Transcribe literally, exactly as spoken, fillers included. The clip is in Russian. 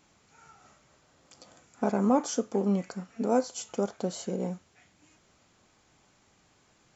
аромат шиповника двадцать четвертая серия